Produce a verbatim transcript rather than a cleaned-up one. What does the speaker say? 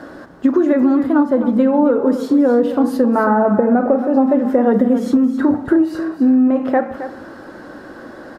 Du coup, je vais vous montrer dans cette vidéo aussi, euh, je pense, ma, ben, ma coiffeuse. En fait, je vais vous faire dressing tour plus make-up.